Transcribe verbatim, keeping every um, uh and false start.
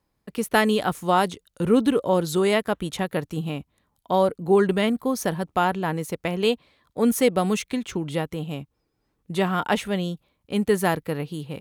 پاکستانی افواج رودر اور زویا کا پیچھا کرتی ہیں اور گولڈ مین کو سرحد پار لانے سے پہلے ان سے بمشکل چھوٹ جاتے ہیں، جہاں اشونی انتظار کر رہی ہے۔